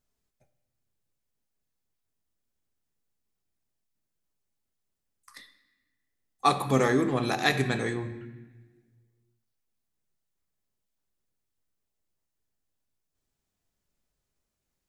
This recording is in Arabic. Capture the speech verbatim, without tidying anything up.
اكبر عيون ولا اجمل عيون؟